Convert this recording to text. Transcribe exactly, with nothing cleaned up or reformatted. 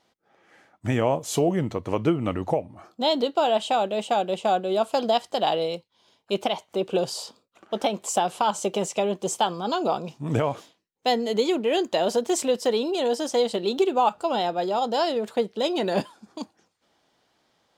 Men jag såg ju inte att det var du när du kom. Nej, du bara körde och körde och körde. Och jag följde efter där i, i trettio plus. Och tänkte så här, fasiken, ska du inte stanna någon gång? Ja. Men det gjorde du inte. Och så till slut så ringer du och så säger så, ligger du bakom mig? Jag bara, ja, det har jag gjort skitlänge nu.